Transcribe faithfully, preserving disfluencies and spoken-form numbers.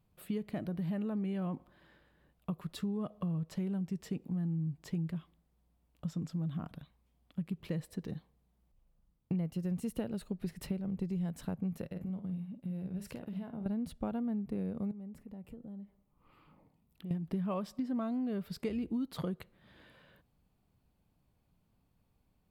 firkanter. Det handler mere om at kunne ture og tale om de ting, man tænker, og sådan som man har det, og give plads til det. Nadia, den sidste aldersgruppe, vi skal tale om, det er de her tretten til atten-årige. Hvad sker der her, og hvordan spotter man det unge menneske, der er ked af det? Ja, det har også lige så mange forskellige udtryk.